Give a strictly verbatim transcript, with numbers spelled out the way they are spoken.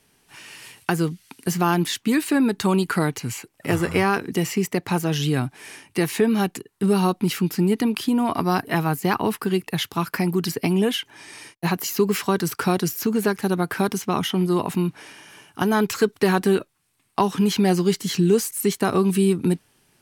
Also es war ein Spielfilm mit Tony Curtis. Also Aha. er, das hieß Der Passagier. Der Film hat überhaupt nicht funktioniert im Kino, aber er war sehr aufgeregt, er sprach kein gutes Englisch. Er hat sich so gefreut, dass Curtis zugesagt hat, aber Curtis war auch schon so auf einem anderen Trip. Der hatte auch nicht mehr so richtig Lust, sich da irgendwie mit